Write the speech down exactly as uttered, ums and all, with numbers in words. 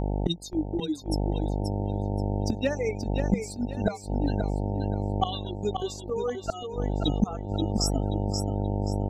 into royalty. Today, today, today, all of the stories of the